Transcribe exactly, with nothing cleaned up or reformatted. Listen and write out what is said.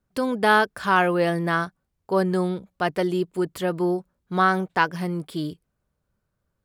ꯃꯇꯨꯡꯗ ꯈꯥꯔꯋꯦꯜꯅ ꯀꯣꯅꯨꯡ ꯄꯇꯂꯤꯄꯨꯇ꯭ꯔꯕꯨ ꯃꯥꯡ ꯇꯥꯛꯍꯟꯈꯤ꯫